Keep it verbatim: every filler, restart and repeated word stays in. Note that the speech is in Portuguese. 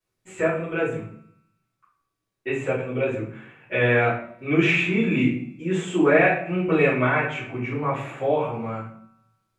exceto no Brasil. Exceto no Brasil. É, no Chile, isso é emblemático de uma forma